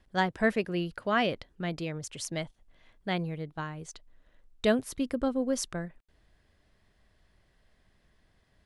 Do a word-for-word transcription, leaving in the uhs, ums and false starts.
"Lie perfectly quiet, my dear Mister Smith," Lanyard advised. "Don't speak above a whisper."